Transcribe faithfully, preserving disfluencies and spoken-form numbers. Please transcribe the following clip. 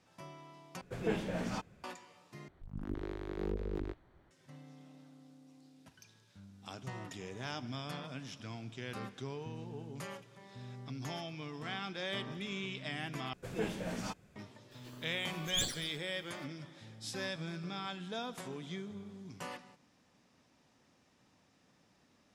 I don't get out much, don't get a go. I'm home around at me and my ain't misbehaving, saving my love for you.